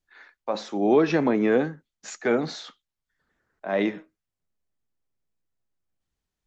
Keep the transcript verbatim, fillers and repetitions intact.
Faço hoje, amanhã, descanso. Aí,